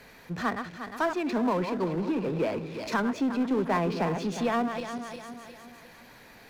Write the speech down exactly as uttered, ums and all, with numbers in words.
判发现程某是个无业人员，长期居住在陕西西安。